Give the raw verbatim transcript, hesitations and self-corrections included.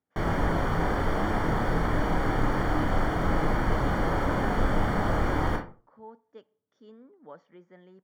Khotekin was recently